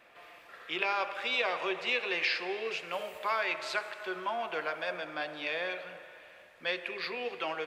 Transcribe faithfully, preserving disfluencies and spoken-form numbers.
Il a appris à redire les choses non pas exactement de la même manière, mais toujours dans le